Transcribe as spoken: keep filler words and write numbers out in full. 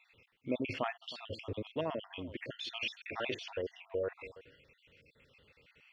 many find themselves living alone because socially isolated or